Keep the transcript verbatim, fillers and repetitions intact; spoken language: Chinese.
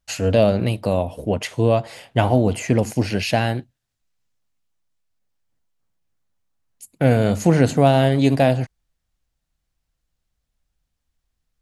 时的那个火车，然后我去了富士山。嗯，富士山应该是